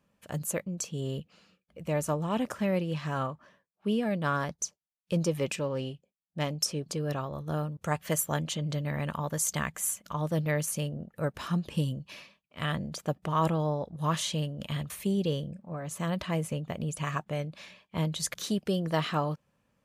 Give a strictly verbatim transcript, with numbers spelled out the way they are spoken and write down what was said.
uncertainty, there's a lot of clarity how we are not individually meant to do it all alone. Breakfast, lunch, and dinner, and all the snacks, all the nursing or pumping, and the bottle washing and feeding or sanitizing that needs to happen, and just keeping the house